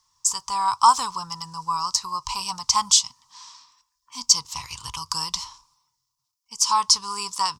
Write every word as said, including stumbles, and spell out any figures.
is that there are other women in the world who will pay him attention. It did very little good. It's hard to believe that